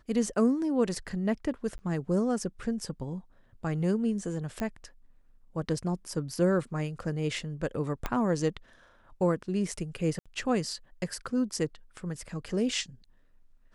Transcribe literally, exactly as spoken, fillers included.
It is only what is connected with my will as a principle, by no means as an effect, what does not subserve my inclination but overpowers it, or at least in case of choice excludes it from its calculation.